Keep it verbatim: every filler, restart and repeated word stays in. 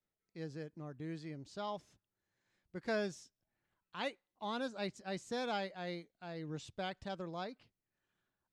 Is it Narduzzi himself? Because I honest, I, I said I, I, I respect Heather Lyke.